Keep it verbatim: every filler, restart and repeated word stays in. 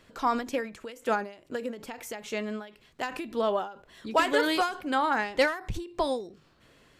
commentary twist on it, like in the text section, and like that could blow up. You Why the fuck not? There are people